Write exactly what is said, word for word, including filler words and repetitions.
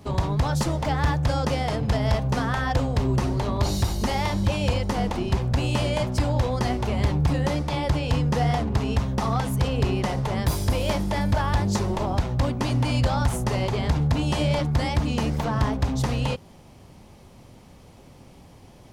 A sok átlag embert már úgy unom, nem érthetik, miért jó nekem könnyedén venni az életem. Miért nem bánt soha, hogy mindig azt tegyem, miért nekik fáj, s miért